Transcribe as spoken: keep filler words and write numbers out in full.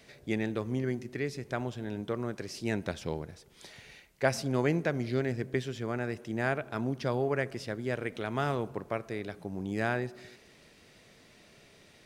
y en el dos mil veintitrés estamos en el entorno de trescientas obras. Casi noventa millones de pesos se van a destinar a mucha obra que se había reclamado por parte de las comunidades